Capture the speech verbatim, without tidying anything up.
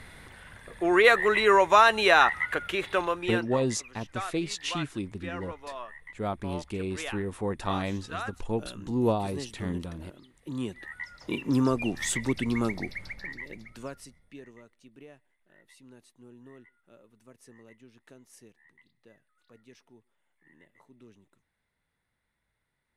It was at the face chiefly that he looked, dropping his gaze three or four times as the Pope's blue eyes turned on him. Нет, не могу, в субботу не могу. двадцать первого октября в семнадцать ноль ноль в Дворце молодежи концерт будет, да, в поддержку художников.